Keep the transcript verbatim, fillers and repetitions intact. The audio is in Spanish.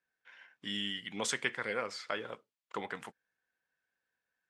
Y no sé qué carreras haya como que